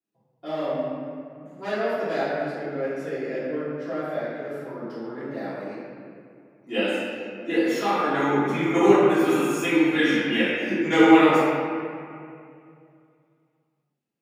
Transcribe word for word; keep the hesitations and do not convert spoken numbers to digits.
Um, right off the bat, I'm just gonna go ahead and say Edward trifecta for Jordan Downey. Yeah, shocker, no no one this was a single vision, yet no one else